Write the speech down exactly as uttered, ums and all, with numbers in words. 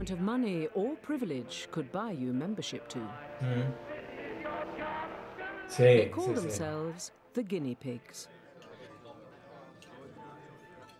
of money or privilege could buy you membership to. Mm. Sí, they call sí, themselves sí. the guinea pigs.